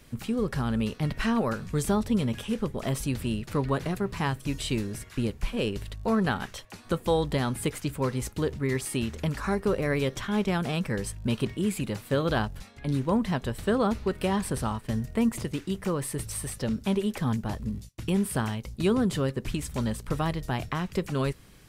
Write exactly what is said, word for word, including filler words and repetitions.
fuel economy, and power, resulting in a capable S U V for whatever path you choose, be it paved or not. The fold-down sixty forty split rear seat and cargo area tie-down anchors make it easy to fill it up, and you won't have to fill up with gas as often thanks to the Eco Assist system and Econ button. Inside, you'll enjoy the peacefulness provided by active noise